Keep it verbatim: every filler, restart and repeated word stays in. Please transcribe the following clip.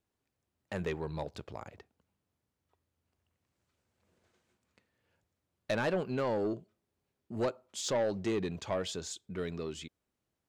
and they were multiplied. And I don't know what Saul did in Tarsus during those years.